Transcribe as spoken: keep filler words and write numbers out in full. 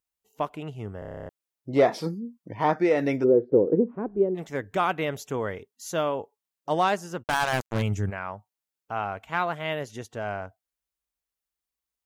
fucking human. Yes. Happy ending to their story. Happy ending to their goddamn story. So, Eliza's a badass ranger now. Uh, Callahan is just a